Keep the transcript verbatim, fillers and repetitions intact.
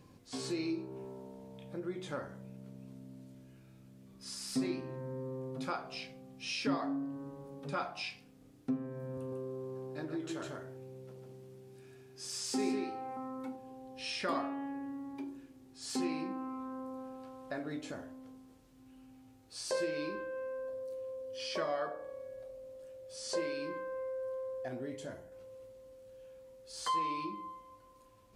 see, and return. See, touch, sharp, touch, and return. See, sharp, see, and return. See, sharp, see, and return. See,